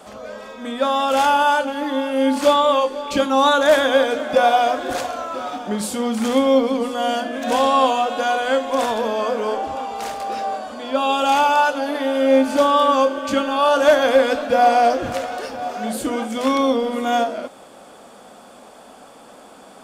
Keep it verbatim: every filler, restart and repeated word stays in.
میارن ریزاب کنار در میسوزونن مادر ما رو میارن ریزاب کنار در میسوزونن